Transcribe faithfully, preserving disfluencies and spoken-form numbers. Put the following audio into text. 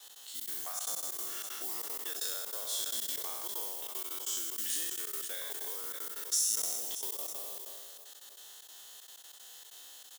qui passe aujourd'hui dans celui du rapport, ce musée d'Acropole, si on rentre là.